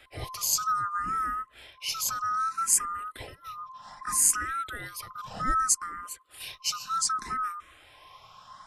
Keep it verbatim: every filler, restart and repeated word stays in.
and at the same time, she's an awesome cook. A slave does a cold. She has her coming.